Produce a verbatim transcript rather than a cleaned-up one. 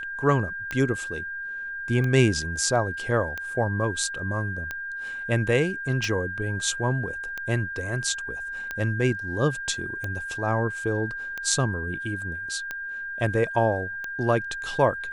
grown up beautifully, the amazing Sally Carrol foremost among them, and they enjoyed being swum with and danced with and made love to in the flower-filled summery evenings, and they all liked Clark